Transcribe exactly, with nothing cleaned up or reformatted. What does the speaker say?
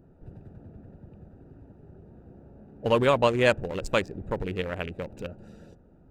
Although we are by the airport, let's face it, we probably hear a helicopter.